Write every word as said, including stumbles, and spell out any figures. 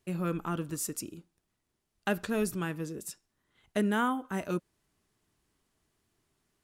a home out of the city. I've closed my visit, and now I open